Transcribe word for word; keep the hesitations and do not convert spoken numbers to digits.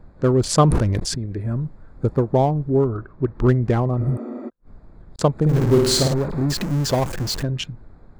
There was something, it seemed to him, that the wrong word would bring down on him. Something that would so at least ease off his tension.